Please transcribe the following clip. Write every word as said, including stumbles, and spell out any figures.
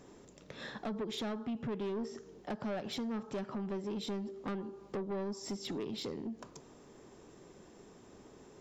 A book shall be produced, a collection of their conversations on the world's situation.